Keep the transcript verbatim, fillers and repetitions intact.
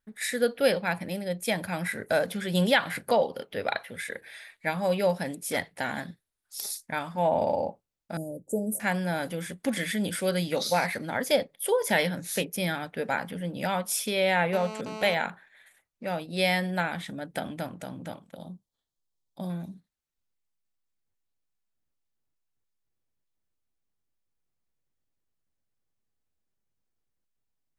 吃的对的话，肯定那个健康是呃，就是营养是够的，对吧？就是然后又很简单，然后呃，中餐呢，就是不只是你说的油啊什么的，而且做起来也很费劲啊，对吧？就是你要切呀、又要准备啊，又要腌呐、什么等等等等的，嗯。